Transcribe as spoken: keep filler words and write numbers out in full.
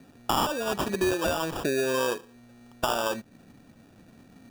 I want you to be around for uh,